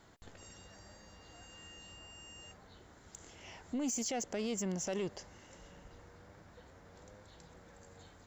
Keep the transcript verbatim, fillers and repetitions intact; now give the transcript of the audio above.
мы сейчас поедем на салют